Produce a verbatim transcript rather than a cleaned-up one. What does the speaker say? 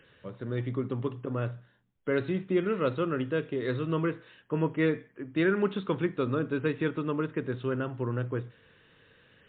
o se me dificulta un poquito más. Pero sí, tienes razón, ahorita que esos nombres como que tienen muchos conflictos, ¿no? Entonces hay ciertos nombres que te suenan por una cuestión.